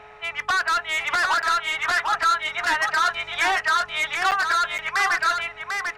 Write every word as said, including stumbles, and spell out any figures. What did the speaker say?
你爸找你，你外婆找你，你外婆找你，你奶奶找你，你爷爷找你，李公子找你，你妹妹找你，你妹妹。